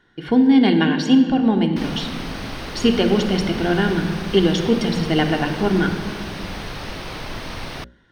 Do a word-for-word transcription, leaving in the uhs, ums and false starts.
Difunden el magazine por momentos. Si te gusta este programa y lo escuchas desde la plataforma